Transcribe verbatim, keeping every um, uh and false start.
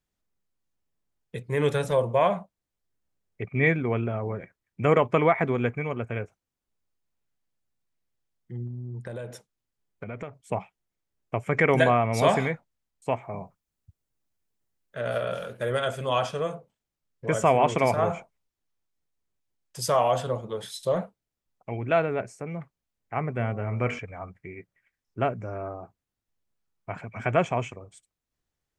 اتنين وتلاتة وأربعة. اتنين ولا و- دوري ابطال واحد ولا اتنين ولا ثلاثه؟ مم، تلاتة. ثلاثه صح. طب فاكر هم لا مواسم ايه؟ صح. صح اه. آه تقريبا ألفين وعشرة تسعة و10 و11. و2009. تسعة وعشرة وحداشر صح؟ او لا لا لا استنى يا عم، ده ده هنبرشن يا عم في إيه؟ لا ده ما خ- ما خدهاش عشرة يا اسطى.